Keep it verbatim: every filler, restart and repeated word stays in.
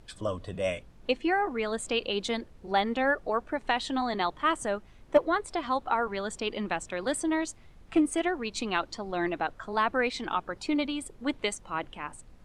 flow today. If you're a real estate agent, lender, or professional in El Paso that wants to help our real estate investor listeners, consider reaching out to learn about collaboration opportunities with this podcast.